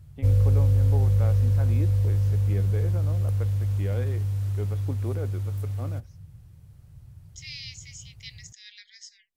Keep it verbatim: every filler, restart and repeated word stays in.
en Colombia, en Bogotá, sin salir, pues se pierde eso, ¿no? La perspectiva de, de otras culturas, de otras personas. Sí, sí, sí, tienes toda la razón.